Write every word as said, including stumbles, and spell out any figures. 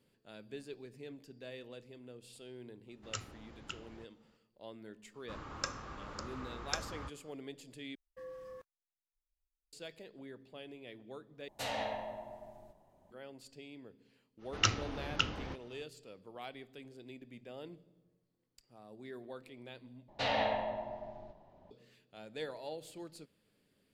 Uh, visit with him today. Let him know soon, and he'd love for you to join them on their trip. Uh, and then the last thing I just want to mention to you, second, we are planning a work day. Grounds team are working on that and keeping a list, a variety of things that need to be done. Uh, we are working that. Uh, there are all sorts of